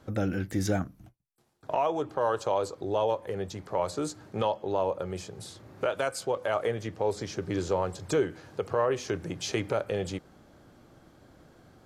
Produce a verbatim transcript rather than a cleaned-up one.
هذا الالتزام. I would prioritise lower energy prices, not lower emissions. That, that's what our energy policy should be designed to do. The priority should be cheaper energy.